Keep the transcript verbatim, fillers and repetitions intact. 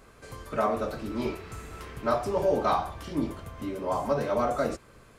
比べた時にナッツの方が筋肉っていうのはまだ柔らかいです。